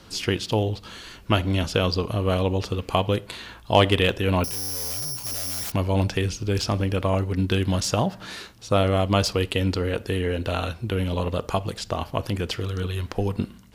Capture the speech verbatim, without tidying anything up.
street stalls, making ourselves available to the public. I get out there and I my volunteers to do something that I wouldn't do myself. So uh, most weekends we're out there and uh, doing a lot of that public stuff. I think that's really, really important.